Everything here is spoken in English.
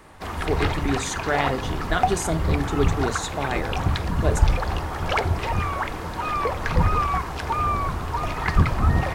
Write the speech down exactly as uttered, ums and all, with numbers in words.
for it to be a strategy, not just something to which we aspire, but